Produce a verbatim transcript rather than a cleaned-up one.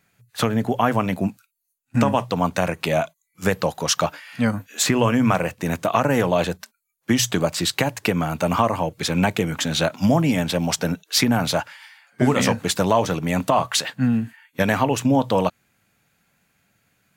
se oli niin kuin aivan niin kuin hmm. tavattoman tärkeä veto, koska Joo. silloin ymmärrettiin, että areiolaiset pystyvät siis kätkemään tämän harhaoppisen näkemyksensä monien semmoisten sinänsä puhdasoppisten lauselmien taakse. Hmm. Ja ne halusi muotoilla